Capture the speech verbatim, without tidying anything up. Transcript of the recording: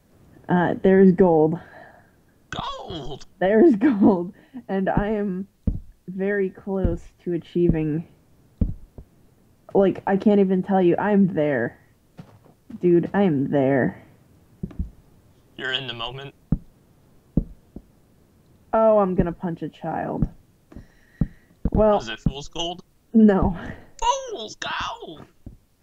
Uh, there's gold. Gold! There's gold. And I am very close to achieving... Like, I can't even tell you. I'm there. Dude, I am there. You're in the moment? Oh, I'm gonna punch a child. Well... Was it fool's gold? No. Fool's gold!